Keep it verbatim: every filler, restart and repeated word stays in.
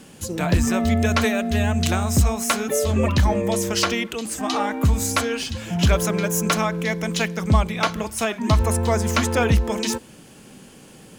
Da ist er wieder, der, der im Glashaus sitzt und man kaum was versteht, und zwar akustisch. Schreib's am letzten Tag, ja, dann check doch mal die Upload-Zeiten. Mach das quasi Freestyle, ich brauch nicht